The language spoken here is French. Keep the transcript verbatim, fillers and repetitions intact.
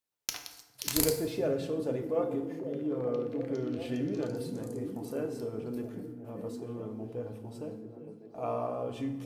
J'ai réfléchi à la chose à l'époque et puis euh, donc euh, j'ai eu la nationalité française, euh, je ne l'ai plus euh, parce que euh, mon père est français. Euh, j'ai eu